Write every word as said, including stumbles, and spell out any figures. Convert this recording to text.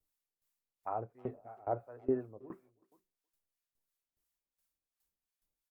عارف ايه عارف ايه المجهول؟